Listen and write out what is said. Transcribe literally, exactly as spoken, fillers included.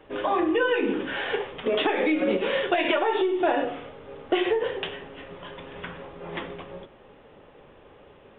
Oh no! Don't use me. Wait, get my shoes first.